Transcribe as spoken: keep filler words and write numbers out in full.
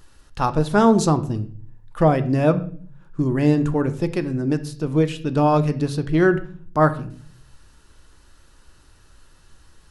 "Top has found something," cried Neb, who ran toward a thicket in the midst of which the dog had disappeared, barking.